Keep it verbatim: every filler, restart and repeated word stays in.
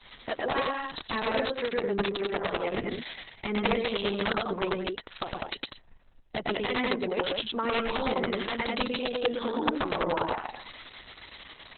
At last I was driven to rebellion, and there came a great fight, at the end of which my opponent had to be taken home for a while.